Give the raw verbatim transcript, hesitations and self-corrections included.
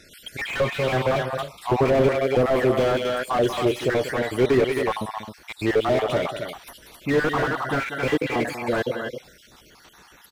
or whatever, whatever that I C S from video from your laptop. Here, I'm going to